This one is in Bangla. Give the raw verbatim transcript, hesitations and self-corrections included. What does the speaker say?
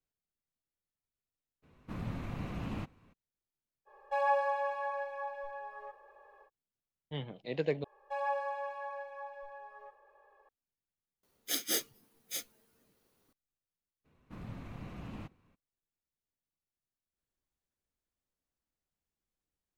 হম হম, এটা তো একদম।